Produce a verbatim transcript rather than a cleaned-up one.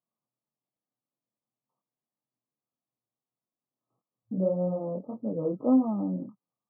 네. 사실 열정은